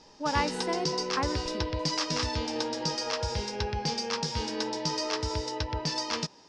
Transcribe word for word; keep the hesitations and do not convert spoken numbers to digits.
What I said, I repeat.